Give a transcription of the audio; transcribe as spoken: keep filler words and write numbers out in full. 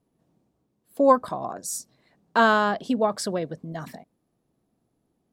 for cause, uh, he walks away with nothing.